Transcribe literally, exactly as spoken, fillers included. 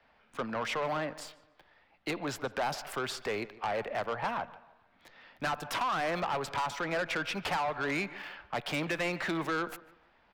from North Shore Alliance. It was the best first date I had ever had. Now, at the time, I was pastoring at a church in Calgary. I came to Vancouver